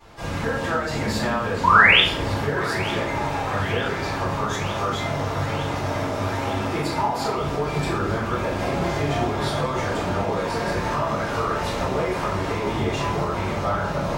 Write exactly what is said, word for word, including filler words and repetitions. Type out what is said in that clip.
Characterizing a sound as noise is very subjective and varies from person to person. It's also important to remember that individual exposure to noise is a common occurrence away from the aviation working environment.